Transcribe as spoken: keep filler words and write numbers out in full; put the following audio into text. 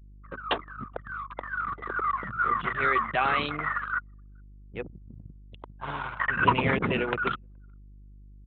Did you hear it dying? Yep. I'm getting irritated with this